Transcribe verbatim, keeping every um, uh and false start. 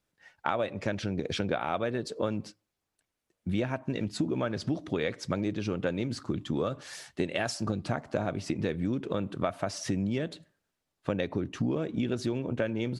arbeiten kann, schon, schon gearbeitet. Und wir hatten im Zuge meines Buchprojekts Magnetische Unternehmenskultur den ersten Kontakt, da habe ich sie interviewt und war fasziniert von der Kultur ihres jungen Unternehmens